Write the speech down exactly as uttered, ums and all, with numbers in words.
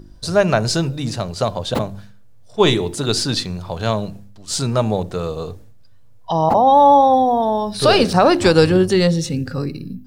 是在男生立场上好像会有这个事情，好像不是那么的哦，所以才会觉得就是这件事情可以